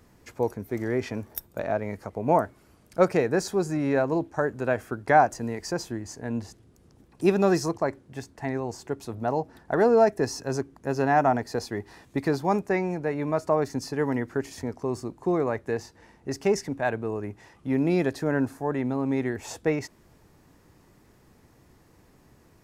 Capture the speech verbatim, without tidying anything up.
push-pull configuration by adding a couple more. Okay, this was the uh, little part that I forgot in the accessories, and even though these look like just tiny little strips of metal, I really like this as, a, as an add-on accessory, because one thing that you must always consider when you're purchasing a closed-loop cooler like this is case compatibility. You need a two hundred forty millimeter space